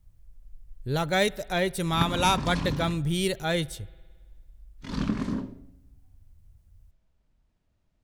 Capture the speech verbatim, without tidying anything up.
लगैत अछि मामला बड्ड गम्भीर अछि।